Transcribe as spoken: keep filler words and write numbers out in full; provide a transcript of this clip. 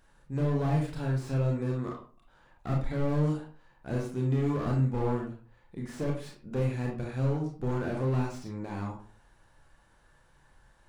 No lifetime set on them apparel as the new unborn, except they had beheld born everlasting now.